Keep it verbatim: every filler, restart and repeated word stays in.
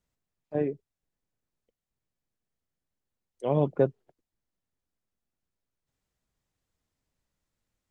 ايوه. اه بجد.